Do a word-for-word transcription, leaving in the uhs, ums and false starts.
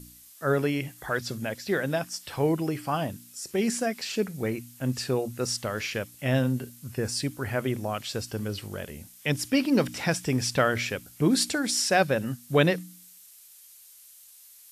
early parts of next year, and that's totally fine. SpaceX should wait until the Starship and the Super Heavy launch system is ready. And speaking of testing Starship, Booster seven, when it